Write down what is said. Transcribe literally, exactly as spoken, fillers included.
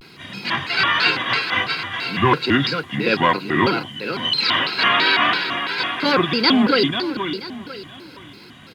Noches de Barcelona. Coordinando el